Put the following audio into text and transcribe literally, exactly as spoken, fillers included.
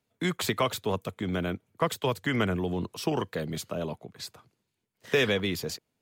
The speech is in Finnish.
yksi kaksituhattakymmenen, kaksituhattakymmenluvun surkeimmista elokuvista. T V viisi